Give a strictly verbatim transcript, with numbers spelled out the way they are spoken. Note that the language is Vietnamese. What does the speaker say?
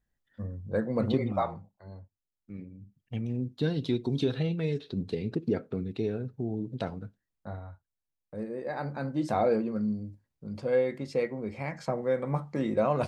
Ừ, để của mình Nói cũng chung yên là tâm. À, ừ, em chớ chưa cũng chưa thấy mấy tình trạng cướp giật rồi này kia ở khu Vũng Tàu đâu. à. Thì anh anh chỉ sợ là như mình mình thuê cái xe của người khác xong cái nó mất cái gì đó là